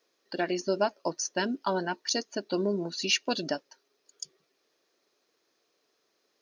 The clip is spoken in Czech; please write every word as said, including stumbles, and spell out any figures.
Neutralizovat octem, ale napřed se tomu musíš poddat.